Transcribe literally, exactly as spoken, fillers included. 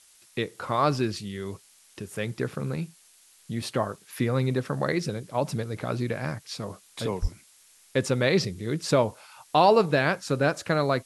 it causes you to think differently. You start feeling in different ways, and it ultimately causes you to act. So totally. it's, it's amazing, dude. So all of that. So that's kind of like